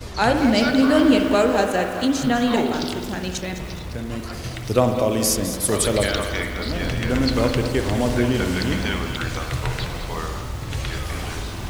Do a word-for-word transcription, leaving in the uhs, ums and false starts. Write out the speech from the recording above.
Այլ մեկ միլիոն երկու հարյուր հազար, ինչն ան իրական ցուցանիշ է։ Դրան տալիս ենք սոցիալական, ուրեմն դա պետք է համադրելի լինի։